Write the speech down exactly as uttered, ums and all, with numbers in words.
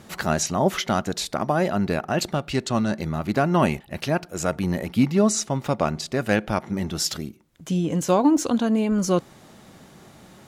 Kreislauf startet dabei an der Altpapiertonne immer wieder neu, erklärt Sabine Egidius vom Verband der Wellpappenindustrie. Die Entsorgungsunternehmen sortieren